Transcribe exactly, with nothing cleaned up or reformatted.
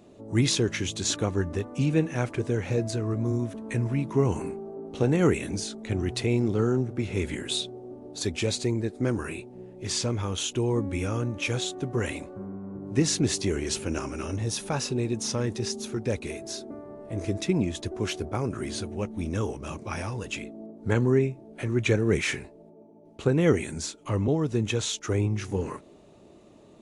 Researchers discovered that even after their heads are removed and regrown, planarians can retain learned behaviors, suggesting that memory is somehow stored beyond just the brain. This mysterious phenomenon has fascinated scientists for decades and continues to push the boundaries of what we know about biology, memory, and regeneration. Planarians are more than just strange forms.